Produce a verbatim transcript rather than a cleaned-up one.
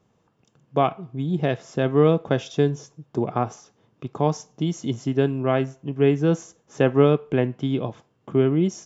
but we have several questions to ask because this incident rise raises several plenty of queries